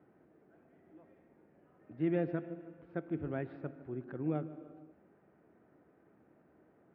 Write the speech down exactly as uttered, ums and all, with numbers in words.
जी मैं सब सबकी फरमाइश सब पूरी करूँगा।